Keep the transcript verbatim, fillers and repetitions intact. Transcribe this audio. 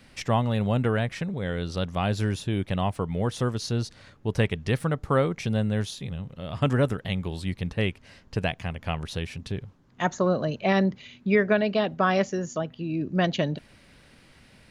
strongly in one direction, whereas advisors who can offer more services will take a different approach. And then there's, you know, a hundred other angles you can take to that kind of conversation too. Absolutely. And you're going to get biases like you mentioned.